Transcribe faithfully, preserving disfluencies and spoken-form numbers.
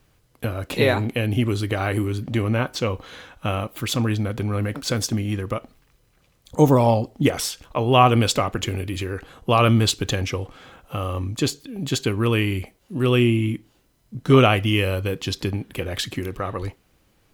uh, king, yeah. and he was the guy who was doing that. So uh, for some reason, that didn't really make sense to me either. But overall, yes, a lot of missed opportunities here, a lot of missed potential. Um, just just a really, really good idea that just didn't get executed properly.